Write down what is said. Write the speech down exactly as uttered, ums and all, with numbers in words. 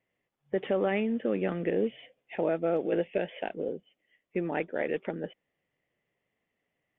The Talanes or Yungas, however, were the first settlers who migrated from the